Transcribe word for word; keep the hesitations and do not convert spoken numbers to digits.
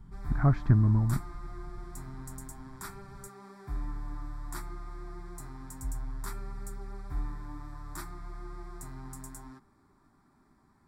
hushed him a moment.